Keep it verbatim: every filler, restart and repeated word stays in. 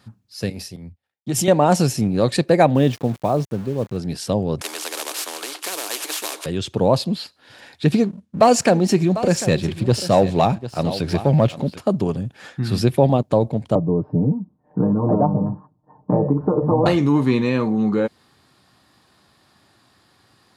Sim, sim. E assim, é massa, assim, logo que você pega a manha de como faz, entendeu? A transmissão, ou até mesmo a gravação ali, cara, aí fica suave. Aí os próximos, já fica, basicamente você cria um preset, ele fica salvo lá, a não ser que você formate o computador, né? Hum. Se você formatar o computador assim, não vai dar ruim. É, tem que salvar em nuvem, né, em algum lugar.